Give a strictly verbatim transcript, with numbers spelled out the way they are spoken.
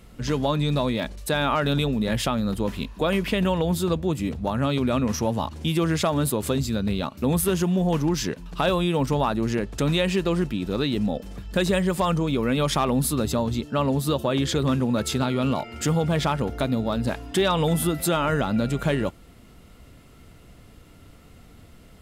是王晶导演在二零零五年上映的作品。关于片中龙四的布局，网上有两种说法，依旧是上文所分析的那样，龙四是幕后主使；还有一种说法就是整件事都是彼得的阴谋。他先是放出有人要杀龙四的消息，让龙四怀疑社团中的其他元老，之后派杀手干掉棺材，这样龙四自然而然的就开始